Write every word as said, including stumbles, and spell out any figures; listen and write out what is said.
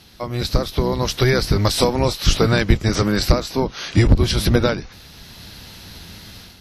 Ministarstvo je ono što jeste, masovnost, što je najbitnije za ministarstvo i u budućnosti medalje.